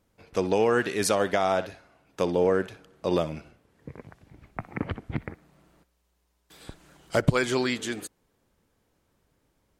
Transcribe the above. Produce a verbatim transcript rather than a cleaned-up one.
The Lord is our God, the Lord alone. I pledge allegiance